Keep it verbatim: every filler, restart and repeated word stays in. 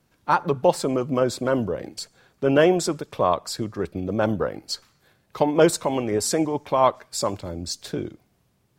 At the bottom of most membranes, the names of the clerks who'd written the membranes. Com- most commonly a single clerk, sometimes two.